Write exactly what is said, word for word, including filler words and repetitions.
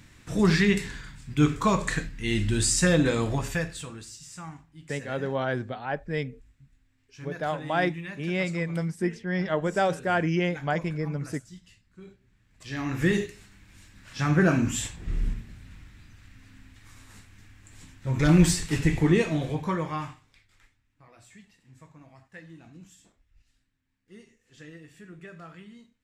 projet de coque et de selle refaite sur le six cents X L R. I think otherwise, but I think without Mike, he ain't getting them six ring. Or without Scott, he ain't. Mike ain't getting them six. J'ai enlevé, j'ai enlevé la mousse. Donc la mousse était collée, on recollera par la suite une fois qu'on aura taillé la mousse. Et j'avais fait le gabarit